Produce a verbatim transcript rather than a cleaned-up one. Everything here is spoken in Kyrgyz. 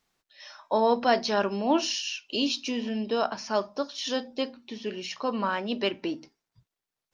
Ооба Жармуш иш жүзүндө асфальттык сюжеттик түзүлүшкө маани бербейт.